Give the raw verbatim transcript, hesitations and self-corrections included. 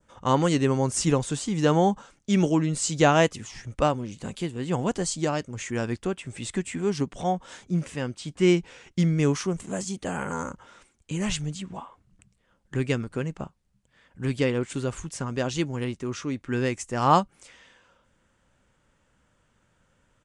À un moment, il y a des moments de silence aussi, évidemment. Il me roule une cigarette, je fume pas, moi je dis t'inquiète, vas-y, envoie ta cigarette, moi je suis là avec toi, tu me fais ce que tu veux, je prends. Il me fait un petit thé, il me met au chaud, il me fait vas-y, talala. Et là, je me dis, waouh, le gars me connaît pas. Le gars, il a autre chose à foutre, c'est un berger, bon, là, il était au chaud, il pleuvait, et cetera.